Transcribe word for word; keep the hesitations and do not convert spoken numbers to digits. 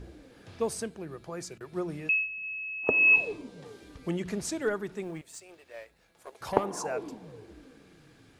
they'll simply replace it. It really is. When you consider everything we've seen today, from concept